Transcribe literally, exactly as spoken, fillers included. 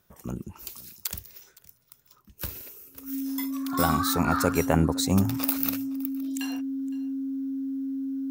Langsung aja kita unboxing.